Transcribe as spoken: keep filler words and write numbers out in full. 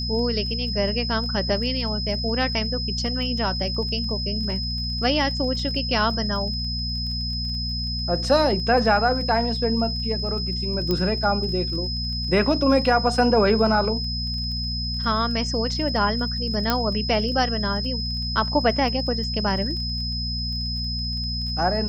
ओ लेकिन ये घर के काम खत्म ही नहीं होते हैं, पूरा टाइम तो किचन में ही जाता है, कुकिंग कुकिंग में। वही आज सोच रही हूँ कि क्या बनाऊं। अच्छा, इतना ज्यादा भी टाइम स्पेंड मत किया करो किचन में, दूसरे काम भी देख लो। देखो तुम्हें क्या पसंद है वही बना लो। हाँ मैं सोच रही हूँ दाल मखनी बनाऊं, अभी पहली बार बना रही हूँ। आपको पता है क्या कुछ इसके बारे में? अरे